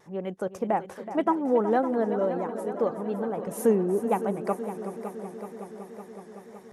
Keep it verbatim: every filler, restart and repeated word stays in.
อยู่ในจุดที่แบบไม่ต้องกังวลเรื่องเงินเลยอยากซื้อตั๋วเครื่องบินเมื่อไหร่ก็ซื้ออยากไปไหนก็